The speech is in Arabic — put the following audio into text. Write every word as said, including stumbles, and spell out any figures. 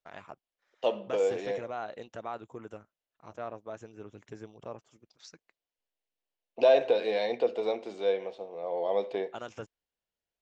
مع اي حد. طب بس الفكره يعني بقى انت بعد كل ده هتعرف بقى تنزل وتلتزم وتعرف تظبط نفسك. لا انت يعني انت التزمت ازاي مثلا او عملت ايه؟ انا التزمت